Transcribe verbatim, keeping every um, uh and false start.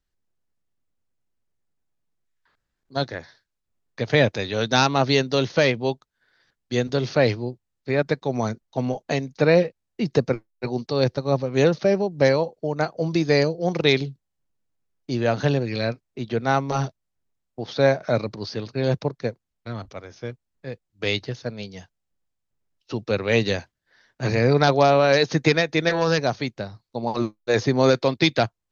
Ok, que fíjate, yo nada más viendo el Facebook, viendo el Facebook, fíjate cómo, cómo entré y te pre- pregunto de esta cosa, pues, veo el Facebook, veo una, un video, un reel, y veo a Ángel Aguilar, y yo nada más puse a reproducir el reel es porque bueno, me parece eh, bella esa niña, súper bella. Es una guava, eh, sí, tiene, tiene voz de gafita, como le decimos de tontita.